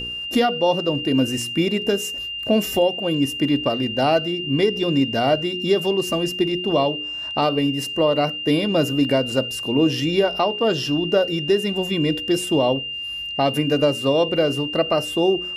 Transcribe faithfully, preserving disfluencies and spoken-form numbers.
que abordam temas espíritas com foco em espiritualidade, mediunidade e evolução espiritual, além de explorar temas ligados à psicologia, autoajuda e desenvolvimento pessoal. A venda das obras ultrapassou